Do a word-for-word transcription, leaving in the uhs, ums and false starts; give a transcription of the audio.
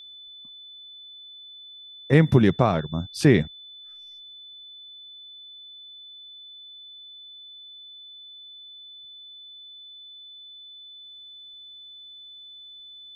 Empoli e Parma, sì.